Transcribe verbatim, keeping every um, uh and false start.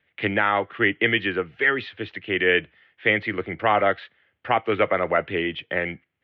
can now create images of very sophisticated, fancy-looking products, prop those up on a web page, and